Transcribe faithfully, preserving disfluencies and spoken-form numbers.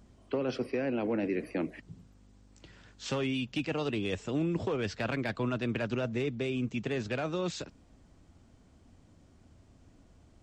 toda la sociedad en la buena dirección. Soy Quique Rodríguez. Un jueves que arranca con una temperatura de veintitrés grados.